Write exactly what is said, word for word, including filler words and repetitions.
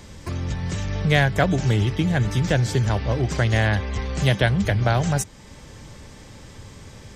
Nga cáo buộc Mỹ tiến hành chiến tranh sinh học ở Ukraine. Nhà Trắng cảnh báo Moscow